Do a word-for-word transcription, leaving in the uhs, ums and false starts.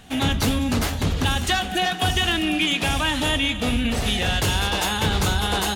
झूम नाचत बजरंगी गावा हरि गुण पिया।